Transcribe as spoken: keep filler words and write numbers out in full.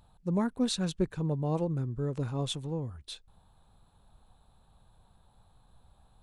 The Marquess has become a model member of the House of Lords.